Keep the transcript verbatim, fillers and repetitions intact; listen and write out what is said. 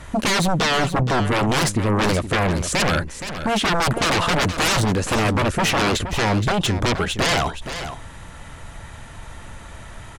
one thousand dollars would be very nice if you're running a farm in summer. Usually I need quite a hundred thousand to send our beneficiaries to Palm Beach in proper style.